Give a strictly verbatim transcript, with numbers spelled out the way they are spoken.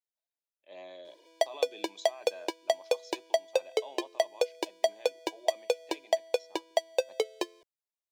آه طلب المساعده لما شخص يطلب مساعده او ما طلبهاش قدمها له، هو محتاج انك تساعده.